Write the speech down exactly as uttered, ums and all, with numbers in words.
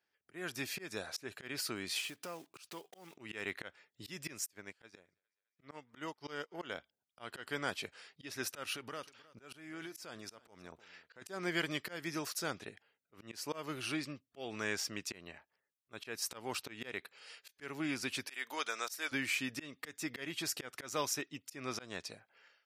Прежде Федя, слегка рисуясь, считал, что он у Ярика единственный хозяин. Но блеклая Оля, а как иначе, если старший брат даже ее лица не запомнил, хотя наверняка видел в центре, внесла в их жизнь полное смятение. Начать с того, что Ярик впервые за четыре года на следующий день категорически отказался идти на занятия.